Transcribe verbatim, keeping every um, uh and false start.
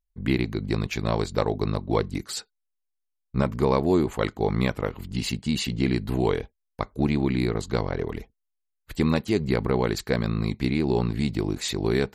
берега, где начиналась дорога на Гуадикс. Над головой у Фалько метрах в десяти сидели двое, покуривали и разговаривали. В темноте, где обрывались каменные перила, он видел их силуэт